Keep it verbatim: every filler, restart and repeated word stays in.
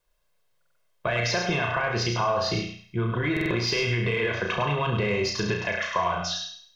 By accepting our privacy policy, you agree that we save your data for twenty-one days to detect frauds.